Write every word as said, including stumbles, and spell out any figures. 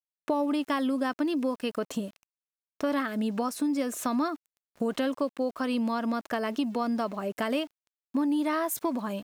पौडीका लुगा पनि बोकेको थिएँ, तर हामी बसुन्जेलसम्म होटलको पोखरी मर्मतका लागि बन्द भएकाले म निराश पो भएँ।